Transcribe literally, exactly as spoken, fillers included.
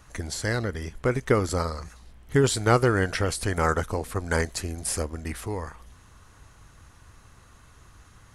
insanity, but it goes on. Here's another interesting article from nineteen seventy-four.